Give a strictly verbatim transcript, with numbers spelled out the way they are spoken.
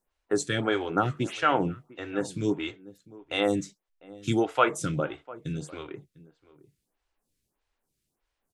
His family will not be shown in this movie, and he will fight somebody in this movie.